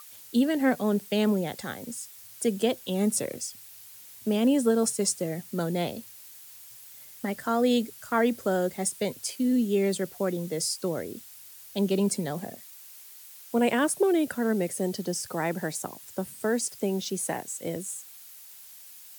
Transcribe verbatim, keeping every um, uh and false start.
even her own family at times, to get answers. Manny's little sister, Monet. My colleague, Kari Ploeg, has spent two years reporting this story and getting to know her. When I asked Monet Carter Mixon to describe herself, the first thing she says is,